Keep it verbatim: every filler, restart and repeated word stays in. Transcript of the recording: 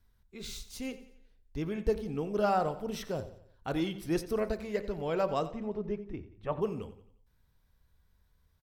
ইস ছি! টেবিলটা কি নোংরা আর অপরিষ্কার, আর এই রেস্তোরাঁটাকেই একটা ময়লা বালতির মতো দেখতে, জঘন্য!